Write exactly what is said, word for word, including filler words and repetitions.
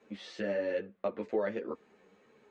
You said uh, before I hit record.